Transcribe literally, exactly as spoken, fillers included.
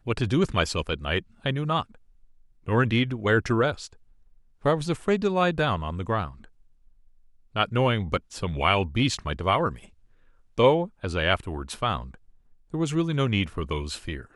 What to do with myself at night I knew not, nor indeed where to rest, for I was afraid to lie down on the ground, not knowing but some wild beast might devour me, though, as I afterwards found, there was really no need for those fears.